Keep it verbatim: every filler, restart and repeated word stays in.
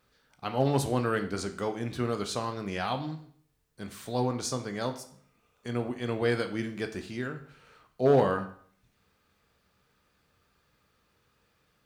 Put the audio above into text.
I'm almost wondering, does it go into another song in the album and flow into something else in a, in a way that we didn't get to hear? Or